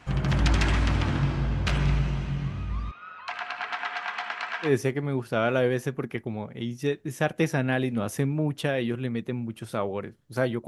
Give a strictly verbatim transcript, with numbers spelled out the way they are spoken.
Te decía que me gustaba la B B C porque como ella es artesanal y no hace mucha, ellos le meten muchos sabores. O sea, yo